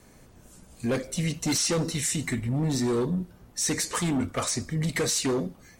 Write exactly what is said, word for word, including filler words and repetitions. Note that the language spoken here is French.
L'activité scientifique du muséum s'exprime par ses publications